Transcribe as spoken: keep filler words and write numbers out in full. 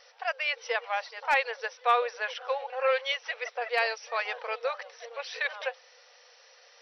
Tradycja właśnie, fajne zespoły ze szkół, rolnicy wystawiają swoje produkty spożywcze.